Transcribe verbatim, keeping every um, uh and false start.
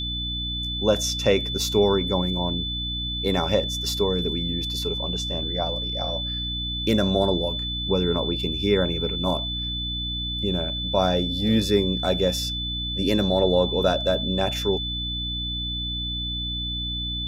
let's take the story going on in our heads, the story that we use to sort of understand reality, our inner monologue, whether or not we can hear any of it or not. You know, by using, I guess, the inner monologue or that that natural